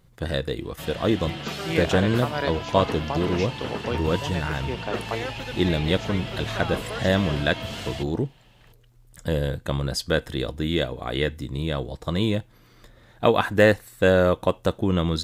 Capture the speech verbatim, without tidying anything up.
فهذا يوفر أيضا تجنب أوقات الذروة بوجه عام. إن لم يكن الحدث هام لك حضوره كمناسبات رياضية أو أعياد دينية أو وطنية أو أحداث قد تكون